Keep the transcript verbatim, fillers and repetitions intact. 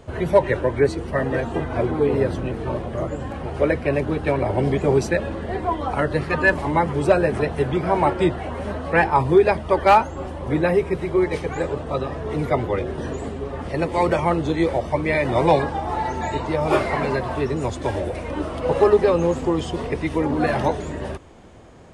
কৃষকে প্ৰগ্ৰেছিভ ফাৰ্মাৰে খুব ভালকৈ এই আঁচনিৰ ক'লে কেনেকৈ তেওঁ লাভান্বিত হৈছে আৰু তেখেতে আমাক বুজালে যে এবিঘা মাটিত প্ৰায় আঢ়ৈ লাখ টকা বিলাহী খেতি কৰি তেখেতে উৎপাদন ইনকাম কৰে। এনেকুৱা উদাহৰণ যদি অসমীয়াই নলওঁ তেতিয়াহ'লে অসমীয়া জাতিটো এদিন নষ্ট হ'ব। সকলোকে অনুৰোধ কৰিছোঁ খেতি কৰিবলৈ আহক।